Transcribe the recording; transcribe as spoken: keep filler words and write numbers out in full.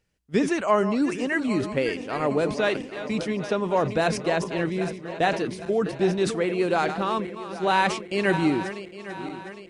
Visit our new interviews page on our website featuring some of our best guest interviews. That's at sportsbusinessradio.com slash interviews.